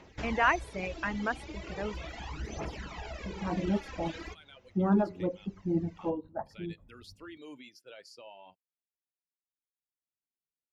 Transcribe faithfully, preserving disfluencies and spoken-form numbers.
And I say I must think it over. Father, let's go. One of which he communicates. There was three movies that I saw